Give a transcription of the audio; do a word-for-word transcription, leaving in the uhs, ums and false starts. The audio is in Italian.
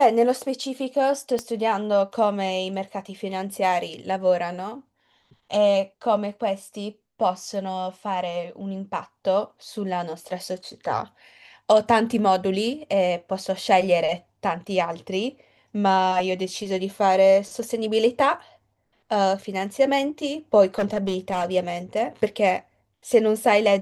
Eh, nello specifico sto studiando come i mercati finanziari lavorano e come questi possono fare un impatto sulla nostra società. Ho tanti moduli e posso scegliere tanti altri, ma io ho deciso di fare sostenibilità, eh, finanziamenti, poi contabilità ovviamente, perché se non sai leggere